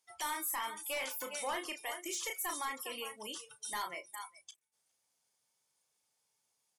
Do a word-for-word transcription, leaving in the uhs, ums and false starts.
कप्तान सैम केर फुटबॉल के प्रतिष्ठित सम्मान के लिए हुई नामित।